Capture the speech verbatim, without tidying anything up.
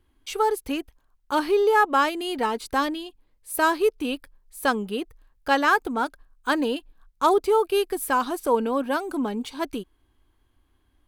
શ્વર સ્થિત અહિલ્યા બાઈની રાજધાની સાહિત્યિક, સંગીત, કલાત્મક અને ઔદ્યોગિક સાહસોનો રંગમંચ હતી.